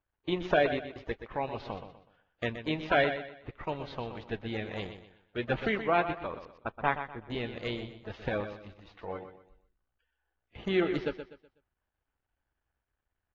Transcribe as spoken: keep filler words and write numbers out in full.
inside it is the chromosome, and inside the chromosome is the D N A. When the free radicals attack the D N A, the cells is destroyed. Here is a